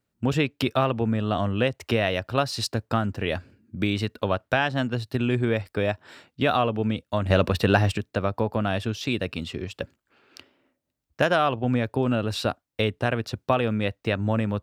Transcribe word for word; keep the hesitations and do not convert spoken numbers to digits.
Musiikkialbumilla on letkeä ja klassista countrya. Biisit ovat pääsääntöisesti lyhyehköjä ja albumi on helposti lähestyttävä kokonaisuus siitäkin syystä. Tätä albumia kuunnellessa ei tarvitse paljon miettiä monimut,